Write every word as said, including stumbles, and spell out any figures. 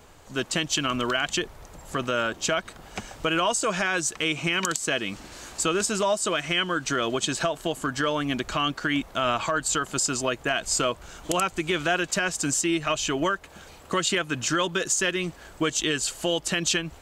the tension on the ratchet for the chuck, but it also has a hammer setting. So this is also a hammer drill, which is helpful for drilling into concrete, uh, hard surfaces like that. So we'll have to give that a test and see how she'll work. Of course, you have the drill bit setting, which is full tension.